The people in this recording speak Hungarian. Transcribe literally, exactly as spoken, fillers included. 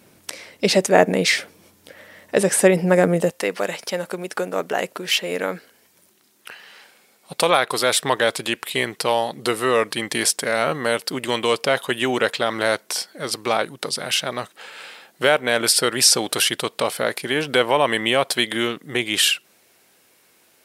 És hát Verne is ezek szerint megemlítette egy barátjának, amit gondol Bly külsejéről. A találkozást magát egyébként a The World intézte el, mert úgy gondolták, hogy jó reklám lehet ez Bly utazásának. Verne először visszautasította a felkérést, de valami miatt végül mégis